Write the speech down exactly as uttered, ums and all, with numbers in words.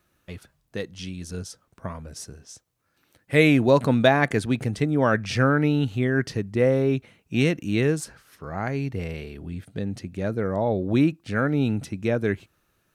that Jesus promises. Hey, welcome back as we continue our journey here today. It is Friday. We've been together all week, journeying together